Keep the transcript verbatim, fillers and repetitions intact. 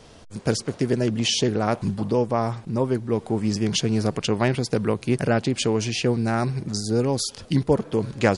W perspektywie najbliższych lat budowa nowych bloków i zwiększenie zapotrzebowania przez te bloki raczej przełoży się na wzrost importu gazu.